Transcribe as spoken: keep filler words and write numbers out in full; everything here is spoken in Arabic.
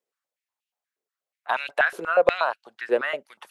أنا أنت عارف إن أنا بقى كنت زمان كنت